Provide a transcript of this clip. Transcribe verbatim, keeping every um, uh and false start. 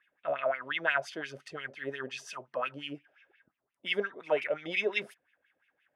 allowing remasters of two and three. They were just so buggy. Even, like, immediately